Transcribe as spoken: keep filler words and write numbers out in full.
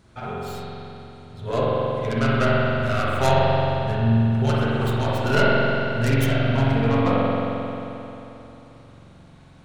as well. If you remember, uh, fog, then one that corresponds to the nature of monkey rubber.